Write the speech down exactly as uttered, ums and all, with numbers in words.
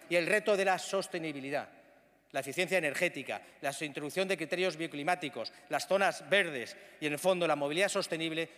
Y el reto de la sostenibilidad, la eficiencia energética, la introducción de criterios bioclimáticos, las zonas verdes y, en el fondo, la movilidad sostenible